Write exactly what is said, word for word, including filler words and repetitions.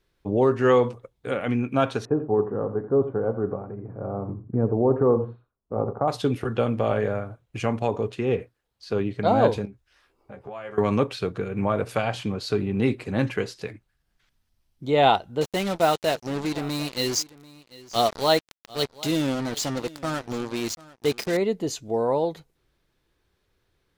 Wardrobe, uh, I mean, not just his wardrobe, it goes for everybody. Um, you know, the wardrobes, uh, the costumes were done by uh, Jean-Paul Gaultier. So you can Oh, imagine like why everyone looked so good and why the fashion was so unique and interesting. yeah. The thing about that movie to me is, uh, like like Dune or some of the current movies, they created this world